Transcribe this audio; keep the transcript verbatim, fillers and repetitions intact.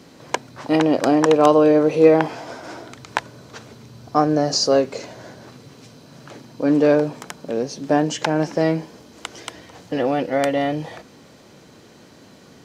And it landed all the way over here on this like window or this bench kind of thing, and it went right in.